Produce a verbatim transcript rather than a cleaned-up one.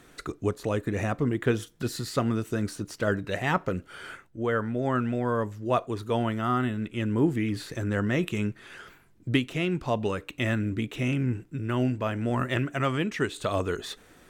what's likely to happen, because this is some of the things that started to happen, where more and more of what was going on in, in movies and their making became public and became known by more and, and of interest to others.